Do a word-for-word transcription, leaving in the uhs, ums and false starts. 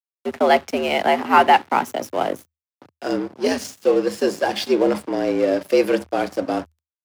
and collecting it, like how that process was. Um, yes, so this is actually one of my uh, favorite parts about